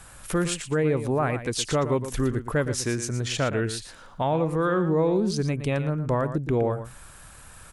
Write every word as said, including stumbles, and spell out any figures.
first ray of light that struggled through the crevices in the shutters, Oliver arose and again unbarred the door.